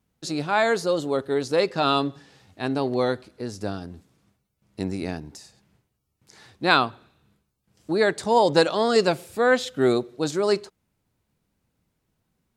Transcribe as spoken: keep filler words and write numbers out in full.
He hires those workers, they come, and the work is done in the end. Now, we are told that only the first group was really told